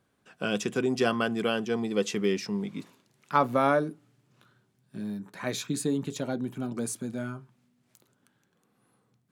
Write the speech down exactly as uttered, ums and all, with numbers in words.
چطور این جمع‌بندی رو انجام میدی و چه بهشون میگید؟ اول تشخیص این که چقدر میتونم قسط بدم،